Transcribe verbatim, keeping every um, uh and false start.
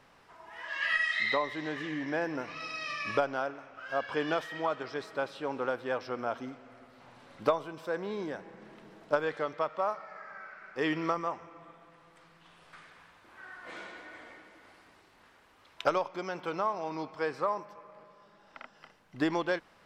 Dans une vie humaine banale, après neuf mois de gestation de la Vierge Marie, dans une famille avec un papa et une maman. Alors que maintenant on nous présente des modèles